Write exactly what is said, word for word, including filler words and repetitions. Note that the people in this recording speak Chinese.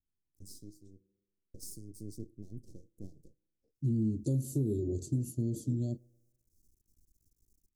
其实薪资是蛮可观的。嗯，但是我听说新加